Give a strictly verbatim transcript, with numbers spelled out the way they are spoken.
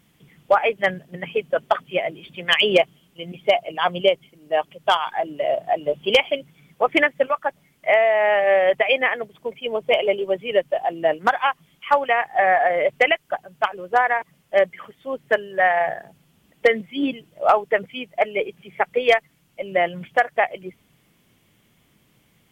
وأيضا من ناحية التغطية الاجتماعية للنساء العاملات في القطاع الفلاحي. وفي نفس الوقت دعينا أنه بتكون في مساءلة لوزيرة المرأة حول التلقى نتاع الوزارة بخصوص تنزيل أو تنفيذ الاتفاقية المشتركة اللي